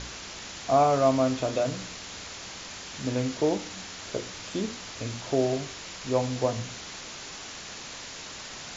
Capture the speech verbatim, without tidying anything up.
R. Ramachandran, Milenko Prvacki, and Koh Yong Guan.